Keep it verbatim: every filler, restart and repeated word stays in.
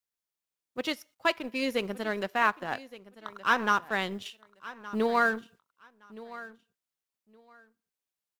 Which is quite confusing considering the fact that I'm not French, nor, nor, nor,